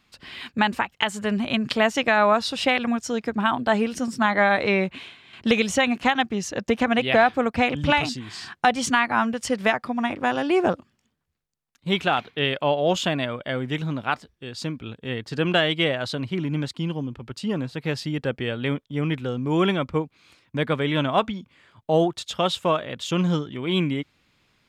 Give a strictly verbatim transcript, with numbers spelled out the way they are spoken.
man faktisk, altså den, en klassiker er jo også Socialdemokratiet i København, der hele tiden snakker øh, legalisering af cannabis, at det kan man ikke ja, gøre på lokal plan. Præcis. Og de snakker om det til et hver kommunalvalg alligevel. Helt klart, øh, og årsagen er jo, er jo i virkeligheden ret øh, simpel. Øh, til dem, der ikke er sådan helt inde i maskinrummet på partierne, så kan jeg sige, at der bliver lav- jævnligt lavet målinger på, hvad går vælgerne op i, og til trods for, at sundhed jo egentlig ikke